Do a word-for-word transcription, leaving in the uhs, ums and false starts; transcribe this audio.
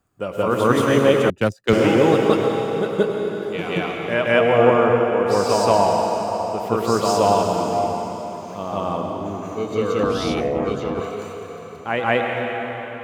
The first, first remake of Jessica Biel? yeah. yeah. Or, or, or Saw. The first, first Saw movie. Um, those, those are, uh, those are, I, I